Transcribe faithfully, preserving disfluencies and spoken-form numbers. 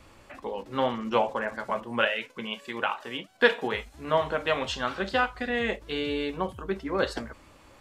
ecco, non gioco neanche a Quantum Break, quindi figuratevi. Per cui non perdiamoci in altre chiacchiere e il nostro obiettivo è sempre